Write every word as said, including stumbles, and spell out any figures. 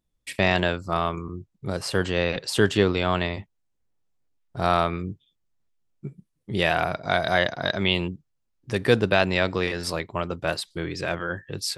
fan of um uh, Sergio Sergio Leone. Um, yeah, I, I I mean, The Good, the Bad, and the Ugly is like one of the best movies ever. It's